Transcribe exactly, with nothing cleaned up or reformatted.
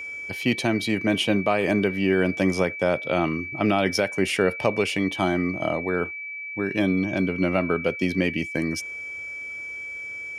A few times you've mentioned by end of year and things like that. Um, I'm not exactly sure if publishing time, uh, we're, we're in end of November, but these may be things.